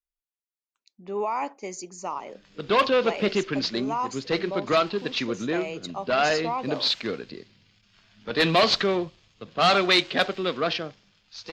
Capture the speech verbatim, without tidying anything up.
Duarte's exile. The daughter of a petty princeling, it was taken for granted that she would live and die in obscurity. But in Moscow, the faraway capital of Russia,